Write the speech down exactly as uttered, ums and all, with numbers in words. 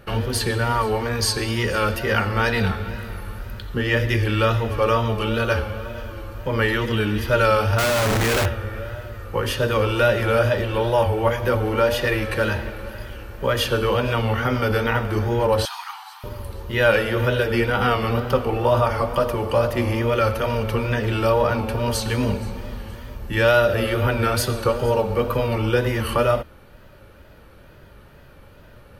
أنفسنا ومن سيئات أعمالنا، من يهده الله فلا مضل له ومن يضلل فلا هادي له، وأشهد أن لا إله إلا الله وحده لا شريك له، وأشهد أن محمدا عبده ورسوله. يا أيها الذين آمنوا اتقوا الله حق تقاته ولا تموتن إلا وأنتم مسلمون. يا أيها الناس اتقوا ربكم الذي خلق